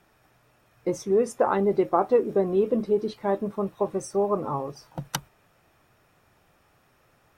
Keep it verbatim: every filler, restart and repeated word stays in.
Es löste eine Debatte über Nebentätigkeiten von Professoren aus.